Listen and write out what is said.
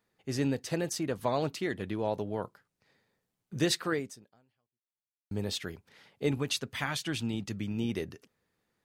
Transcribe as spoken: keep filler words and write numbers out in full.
is in the tendency to volunteer to do all the work. This creates an unhealthy ministry in which the pastors need to be needed.